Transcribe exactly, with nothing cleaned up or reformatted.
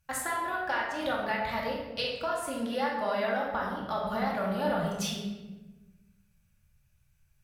ଆସାମର କାଜିରଙ୍ଗାଠାରେ ଏକ ଶିଙ୍ଗିଆ ଗୟଳ ପାଇଁ ଅଭୟାରଣ୍ୟ ରହିଛି।